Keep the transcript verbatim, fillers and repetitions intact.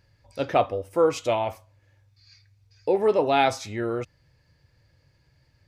A couple. First off, over the last year,